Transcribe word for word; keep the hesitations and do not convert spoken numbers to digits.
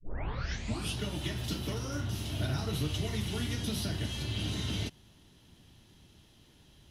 Briscoe gets to third, and how does the twenty-three get to second?